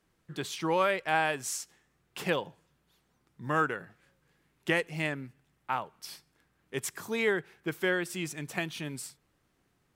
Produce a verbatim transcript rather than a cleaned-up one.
destroy as kill, murder, get him out. It's clear the Pharisees' intentions